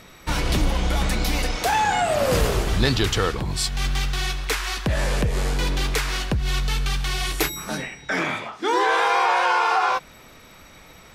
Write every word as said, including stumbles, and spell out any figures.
Ninja Turtles.